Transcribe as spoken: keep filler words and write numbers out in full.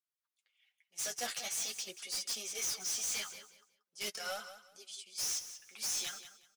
Les auteurs classiques les plus utilisés sont Cicéron, Diodore, Livius, Lucien,